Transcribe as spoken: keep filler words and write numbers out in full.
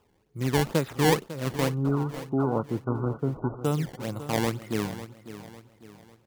Middlesex Road, S M U School of Information Systems and Holland Plain.